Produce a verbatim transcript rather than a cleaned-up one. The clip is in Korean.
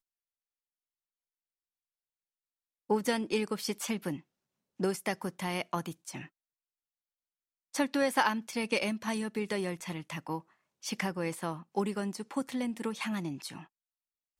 오전 일곱 시 칠 분, 노스다코타의 어디쯤. 철도에서 암트랙의 엠파이어 빌더 열차를 타고 시카고에서 오리건주 포틀랜드로 향하는 중